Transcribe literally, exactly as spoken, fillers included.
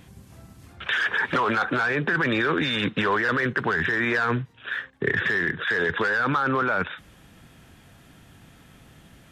No, na, nadie ha intervenido y, y obviamente pues ese día eh, se, se le fue de la mano las